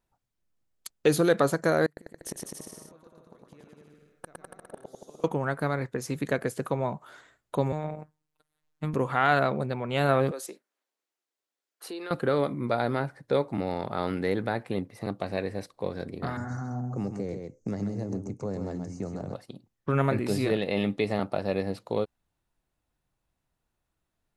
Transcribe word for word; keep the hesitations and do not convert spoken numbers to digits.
Eso le pasa cada vez que se o con una cámara específica que esté como, como embrujada o endemoniada o algo así. Sí, no, creo, va más que todo como a donde él va que le empiezan a pasar esas cosas, digamos. Ah, Como que, imagínese algún tipo de maldición, algo así. por una Entonces maldición. él, él empiezan a pasar esas cosas